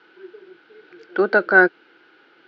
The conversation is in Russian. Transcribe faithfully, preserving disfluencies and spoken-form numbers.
кто такая